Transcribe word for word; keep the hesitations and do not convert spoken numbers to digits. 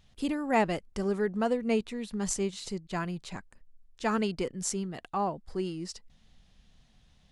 Peter Rabbit delivered Mother Nature's message to Johnny Chuck. Johnny didn't seem at all pleased.